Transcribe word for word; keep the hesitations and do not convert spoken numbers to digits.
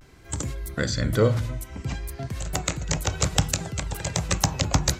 Press enter.